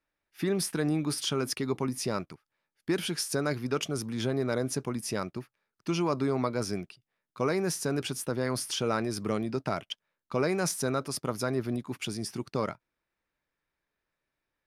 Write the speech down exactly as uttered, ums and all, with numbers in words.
Film z treningu strzeleckiego policjantów. W pierwszych scenach widoczne zbliżenie na ręce policjantów, którzy ładują magazynki. Kolejne sceny przedstawiają strzelanie z broni do tarcz. Kolejna scena to sprawdzanie wyników przez instruktora.